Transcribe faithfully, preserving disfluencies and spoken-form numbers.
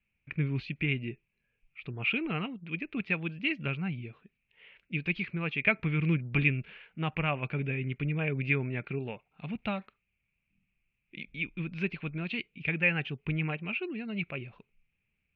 на велосипеде, что машина, она где-то у тебя вот здесь должна ехать. И вот таких мелочей, как повернуть, блин, направо, когда я не понимаю, где у меня крыло. А вот так. И, и вот из этих вот мелочей, и когда я начал понимать машину, я на ней поехал.